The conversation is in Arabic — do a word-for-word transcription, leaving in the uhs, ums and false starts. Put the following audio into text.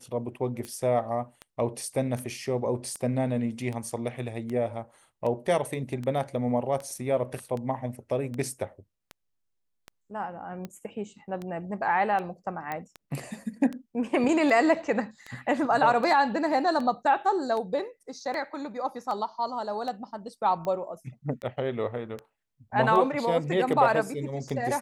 بتوقف ساعة أو تستنى في الشوب أو تستنانا نجيها نصلح لها إياها. أو بتعرفي أنت البنات لما مرات السيارة تخرب معهم في الطريق بيستحوا. لا لا ما بنستحيش، احنا بن- بنبقى عالة على المجتمع عادي. مين اللي قال لك كده؟ العربية عندنا هنا لما بتعطل لو بنت الشارع كله بيقف يصلحها لها، لو ولد ما حدش بيعبره اصلا. حلو حلو. ما انا هو عمري ما عشان وقفت هيك جنب بحس عربيتي إنه في ممكن الشارع